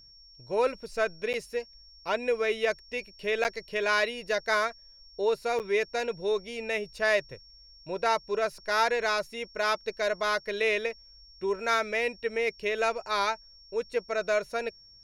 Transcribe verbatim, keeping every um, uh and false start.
Golf सदृश अन्य वैयक्तिक खेलक खेलाड़ी जकाँ ओसब वेतनभोगी नहि छथि, मुदा पुरस्कार राशि प्राप्त करबाक लेल टूर्नामेण्टमे खेलब आ उच्च प्रदर्शन।